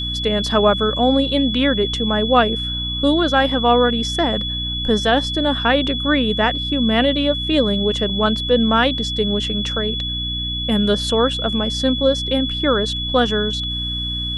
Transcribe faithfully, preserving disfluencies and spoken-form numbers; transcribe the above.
Circumstance, however, only endeared it to my wife, who, as I have already said, possessed in a high degree that humanity of feeling which had once been my distinguishing trait, and the source of my simplest and purest pleasures.